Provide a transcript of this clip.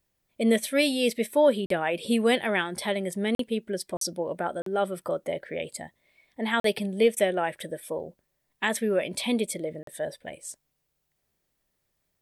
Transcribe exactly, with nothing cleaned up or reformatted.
In the three years before he died, he went around telling as many people as possible about the love of God, their Creator, and how they can live their life to the full, as we were intended to live in the first place.